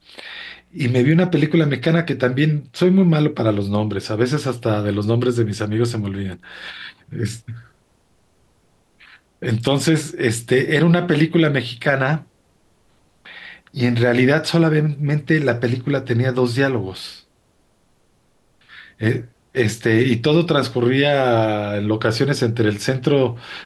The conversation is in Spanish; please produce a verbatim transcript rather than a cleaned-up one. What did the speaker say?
Y me vi una película mexicana que también soy muy malo para los nombres, a veces hasta de los nombres de mis amigos se me olvidan. Es- entonces, este, era una película mexicana y en realidad solamente la película tenía dos diálogos. Eh, este, y todo transcurría en locaciones entre el centro